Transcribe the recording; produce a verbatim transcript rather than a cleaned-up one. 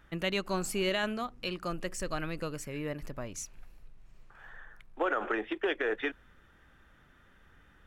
considerando el contexto económico que se vive en este país? Bueno, en principio hay que decir